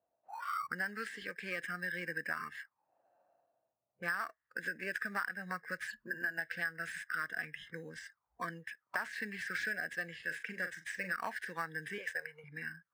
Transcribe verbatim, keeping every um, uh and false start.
Und dann wusste ich, okay, jetzt haben wir Redebedarf. Ja, also jetzt können wir einfach mal kurz miteinander klären, was ist gerade eigentlich los. Und das finde ich so schön, als wenn ich das Kind dazu zwinge aufzuräumen, dann sehe ich es nämlich nicht mehr.